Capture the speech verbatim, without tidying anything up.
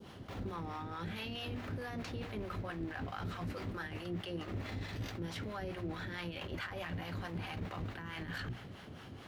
หมอให้เพื่อนที่เป็นคนแบบว่าเขาฝึกมาเก่งๆมาช่วยดูให้อะไรอย่างนี้ถ้าอยากได้คอนแทคบอกได้นะคะ